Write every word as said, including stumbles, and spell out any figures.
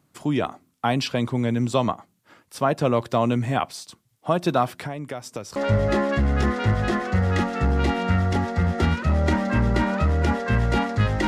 Frühjahr. Einschränkungen im Sommer. Zweiter Lockdown im Herbst. Heute darf kein Gast das...